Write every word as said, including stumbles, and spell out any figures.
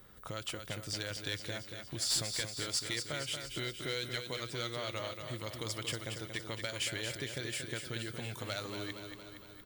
csökkent az értéke huszonkettőhöz képest. Ők gyakorlatilag arra hivatkozva csökkentették a belső értékelésüket, hogy ők a munkavállalói